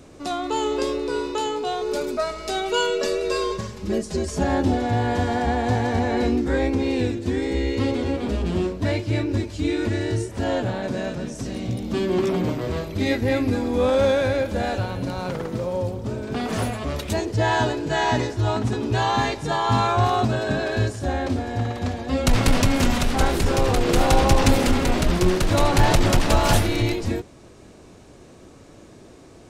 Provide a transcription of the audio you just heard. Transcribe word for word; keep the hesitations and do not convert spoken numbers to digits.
Mister Sandman, bring me a dream. Make him the cutest that I've ever seen. Give him the word that I'm not a rover. Then tell him that his lonesome nights are over. Sandman, I'm so alone, don't have nobody to